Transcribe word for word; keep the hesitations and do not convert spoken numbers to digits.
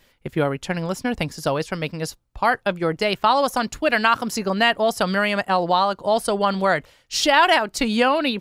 If you are a returning listener, thanks as always for making us part of your day. Follow us on Twitter, Nachum Segal Net, also Miriam L. Wallach, also one word. Shout out to Yoni